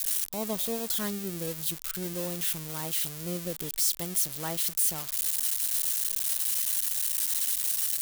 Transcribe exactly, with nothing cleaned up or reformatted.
All the whole time you live, you purloin from life and live at the expense of life itself.